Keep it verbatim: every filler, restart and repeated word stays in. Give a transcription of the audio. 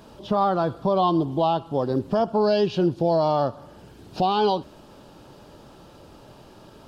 Chart I've put on the blackboard in preparation for our final